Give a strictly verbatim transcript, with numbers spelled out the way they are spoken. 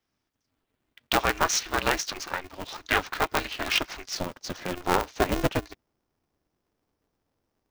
Doch ein massiver Leistungseinbruch, der auf körperliche Erschöpfung zurückzuführen war, verhinderte